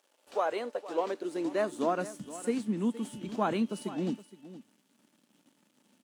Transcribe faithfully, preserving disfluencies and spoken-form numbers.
quarenta quilômetros em dez horas, seis minutos e quarenta segundos.